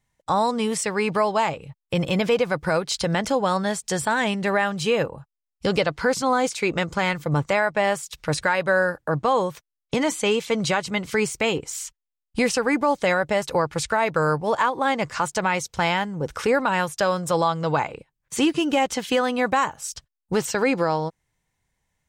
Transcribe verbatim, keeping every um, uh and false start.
All new Cerebral Way, an innovative approach to mental wellness designed around you. You'll get a personalized treatment plan from a therapist, prescriber, or both in a safe and judgment-free space. Your Cerebral therapist or prescriber will outline a customized plan with clear milestones along the way, so you can get to feeling your best. With Cerebral,